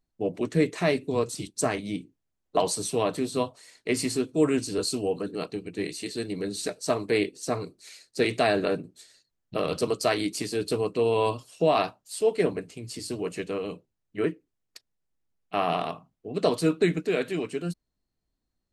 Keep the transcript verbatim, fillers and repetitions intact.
我不会太过去在意。老实说啊，就是说，诶，其实过日子的是我们嘛，对不对？其实你们上上辈上这一代人，呃，这么在意，其实这么多话说给我们听，其实我觉得有一啊、我不懂这对不对啊？就我觉得